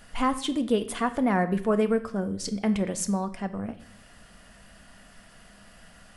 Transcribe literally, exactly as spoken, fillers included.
passed through the gates half an hour before they were closed, and entered a small cabaret.